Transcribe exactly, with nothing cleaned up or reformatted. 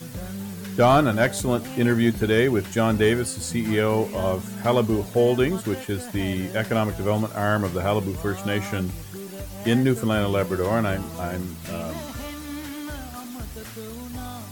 Don, an excellent interview today with John Davis, the C E O of Qalipu Holdings, which is the economic development arm of the Qalipu First Nation in Newfoundland and Labrador. And I'm, I'm um,